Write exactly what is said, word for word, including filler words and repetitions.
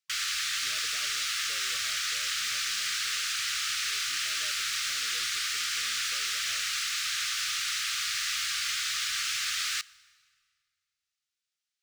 You have a guy who wants to sell you a house, right? And you have the money for it. So if you find out that he's kind of racist, but he's willing to sell you the house,